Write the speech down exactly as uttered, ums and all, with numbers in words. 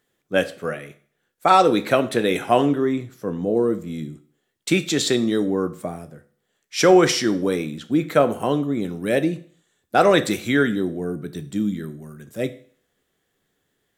Let's pray. Father, we come today hungry for more of you. Teach us in your word, Father. Show us your ways. We come hungry and ready, not only to hear your word, but to do your word. And thank